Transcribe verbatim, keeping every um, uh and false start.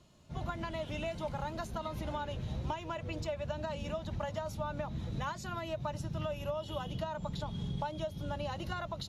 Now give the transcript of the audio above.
అనే విలేజ్ ఒక రంగస్థలం సినిమాని మైమరిపించే విధంగా ఈ రోజు ప్రజాస్వామ్యం నాశనం అయ్యే పరిస్థితుల్లో ఈ రోజు అధికార పక్షం పనిచేస్తుందని అధికార పక్షం